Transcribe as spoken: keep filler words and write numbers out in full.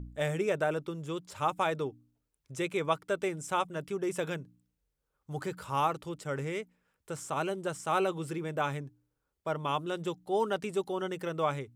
अहिड़ी अदालतुनि जो छा फ़ाइदो जेके वक़्त ते इंसाफ़ नथियूं ॾेई सघनि। मूंखे ख़ार थो चढे़ त सालनि जा साल गुज़िरी वेंदा आहिनि, पर मामलनि जो को नतीजो कोन निकिरंदो आहे।